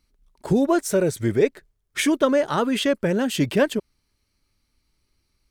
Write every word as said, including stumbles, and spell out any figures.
ખૂબ જ સરસ વિવેક! શું તમે આ વિશે પહેલાં શીખ્યા છો?